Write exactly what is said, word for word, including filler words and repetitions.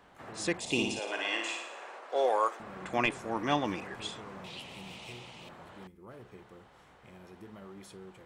sixteenths of an inch, or twenty-four millimeters. I was beginning to write a paper, and as I did my research, I